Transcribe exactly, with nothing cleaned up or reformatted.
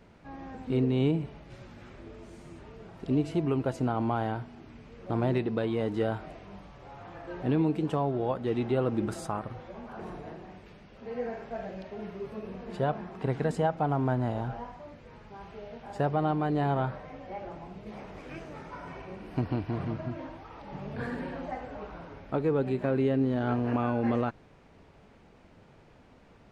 Ini Ini sih belum kasih nama ya. Namanya Dedek Bayi aja. Ini mungkin cowok, jadi dia lebih besar. Siap, kira-kira siapa namanya ya? Siapa namanya, Ra? Oke, bagi kalian yang mau melah